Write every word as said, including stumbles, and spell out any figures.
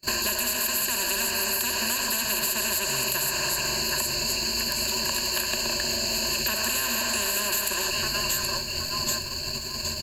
La diffusione della truffa non deve essere eseguita. Apriamo il nostro